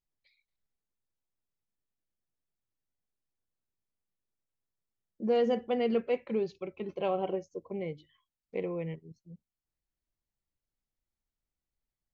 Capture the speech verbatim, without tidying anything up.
Debe ser Penélope Cruz porque él trabaja resto con ella. Pero bueno, no sé.